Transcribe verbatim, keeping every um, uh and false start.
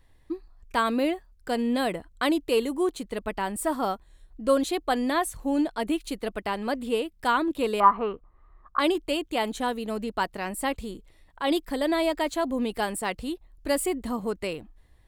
तामिळ, कन्नड आणि तेलुगू चित्रपटांसह दोनशे पन्नासहून अधिक चित्रपटांमध्ये काम केले आहे आणि ते त्यांच्या विनोदी पात्रांसाठी आणि खलनायकाच्या भूमिकांसाठी प्रसिद्ध होते.